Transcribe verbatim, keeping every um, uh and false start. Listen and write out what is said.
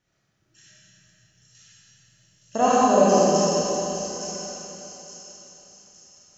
проходит